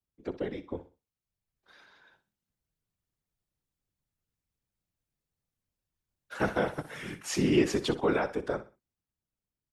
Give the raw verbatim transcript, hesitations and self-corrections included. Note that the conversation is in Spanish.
Tu perico. Sí, ese chocolate tan